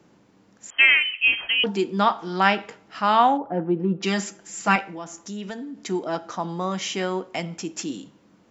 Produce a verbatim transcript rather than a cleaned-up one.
did not like how a religious site was given to a commercial entity.